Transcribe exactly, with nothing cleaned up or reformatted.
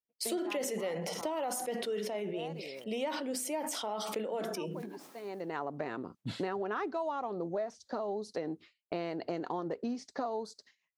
Sur President, tara aspetturi tajbin li jaħlu sijat sħaħ fil-qorti. You stand in Alabama. Now, when I go out on the West Coast and and and on the East Coast,